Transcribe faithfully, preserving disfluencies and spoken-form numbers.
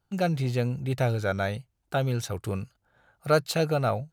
गान्धीजों दिथाहोजानाय तामिल सावथुन रत्चागनआव